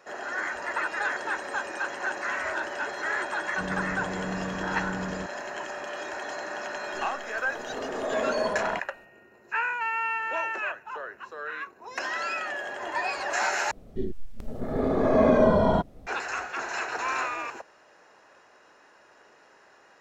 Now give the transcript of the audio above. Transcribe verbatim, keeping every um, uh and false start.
I'll get it. Whoa, sorry, sorry, sorry.